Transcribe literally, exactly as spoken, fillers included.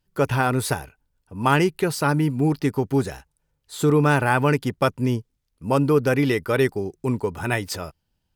कथाअनुसार माणिक्यसामी मूर्तिको पूजा सुरुमा रावणकी पत्नी मन्दोदरीले गरेको उनको भनाइ छ।